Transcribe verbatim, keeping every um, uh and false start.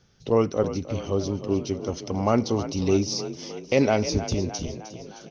stalled R D P housing project after months of delays and uncertainty.